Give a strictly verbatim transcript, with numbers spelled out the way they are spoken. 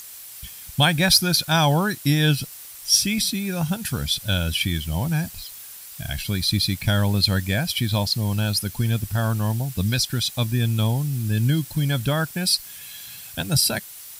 My guest this hour is Cece the Huntress, as she is known as. Actually, Cece Carroll is our guest. She's also known as the Queen of the Paranormal, the Mistress of the Unknown, the new Queen of Darkness, and the sec